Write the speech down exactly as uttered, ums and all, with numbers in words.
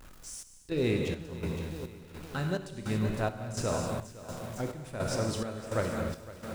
Stay, gentlemen. I meant to begin with that myself. I confess I was rather frightened.